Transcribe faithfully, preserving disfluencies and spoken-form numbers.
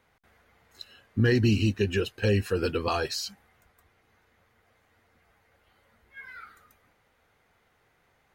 Maybe he could just pay for the device.